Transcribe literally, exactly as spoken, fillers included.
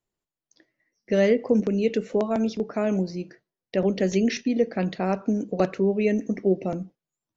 Grell komponierte vorrangig Vokalmusik, darunter Singspiele, Kantaten, Oratorien und Opern.